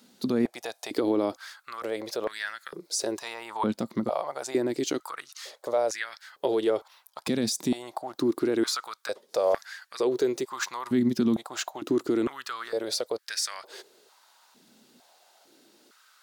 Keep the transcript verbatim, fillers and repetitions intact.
oda építették, ahol a norvég mitológiának a szent helyei voltak, meg, a, meg az ilyenek, és akkor így kvázi, a, ahogy a, a keresztény kultúrkör erőszakot tett a, az autentikus norvég mitológikus kultúrkörön, úgy, ahogy erőszakot tesz a